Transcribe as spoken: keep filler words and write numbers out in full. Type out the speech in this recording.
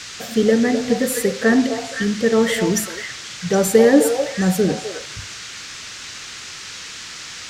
Filament to the second interosseous Dosales nozzle.